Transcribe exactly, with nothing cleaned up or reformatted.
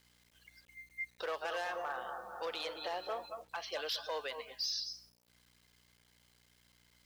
Programa orientado hacia los jóvenes.